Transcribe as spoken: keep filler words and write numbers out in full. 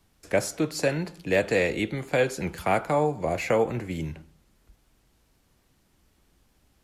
Als Gastdozent lehrte er ebenfalls in Krakau, Warschau und Wien.